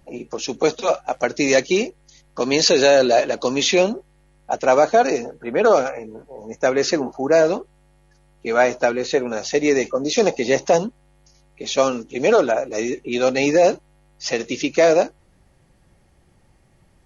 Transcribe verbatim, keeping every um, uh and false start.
Y por supuesto, a partir de aquí, comienza ya la, la comisión a trabajar, en, primero en, en establecer un jurado que va a establecer una serie de condiciones que ya están, que son, primero, la, la idoneidad certificada